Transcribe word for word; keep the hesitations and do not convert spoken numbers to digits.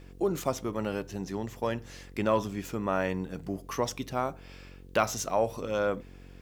unfassbar über eine Rezension freuen, genauso wie für mein Buch Cross Guitar. Das ist auch äh,